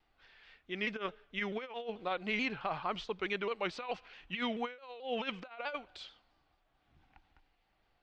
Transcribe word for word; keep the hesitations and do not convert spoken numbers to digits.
You need to, you will, not need, I'm slipping into it myself, you will live that out.